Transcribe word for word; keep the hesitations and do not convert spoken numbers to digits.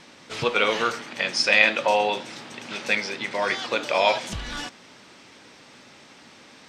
Flip it over and sand all of the things that you've already clipped off.